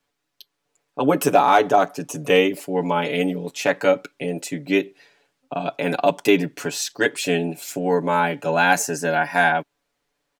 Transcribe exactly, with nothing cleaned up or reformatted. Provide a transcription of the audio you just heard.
I went to the eye doctor today for my annual checkup and to get uh, an updated prescription for my glasses that I have.